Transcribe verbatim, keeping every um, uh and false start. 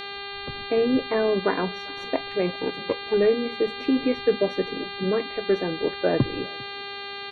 A. L. Rouse speculated that Polonius's tedious verbosity might have resembled Virgil's.